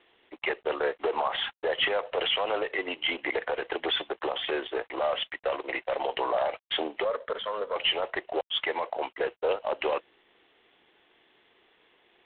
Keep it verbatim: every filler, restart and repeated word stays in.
etichetele de masă. De aceea, persoanele eligibile care trebuie să deplaseze la Spitalul Militar Modular sunt doar persoanele vaccinate cu schema completă a doua